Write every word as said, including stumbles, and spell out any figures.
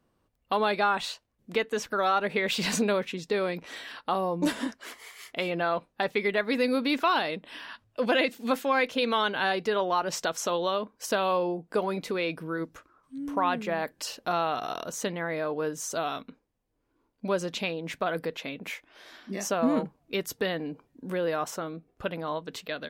oh my gosh, get this girl out of here. She doesn't know what she's doing. Um, and, you know, I figured everything would be fine. But I, before I came on, I did a lot of stuff solo. So going to a group mm. project uh, scenario was um, was a change, but a good change. Yeah. So mm. it's been really awesome putting all of it together.